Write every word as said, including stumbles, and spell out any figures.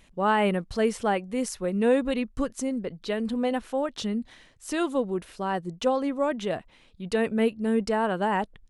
Why, in a place like this, where nobody puts in but gentlemen a fortune, silver would fly the Jolly Roger. You don't make no doubt of that.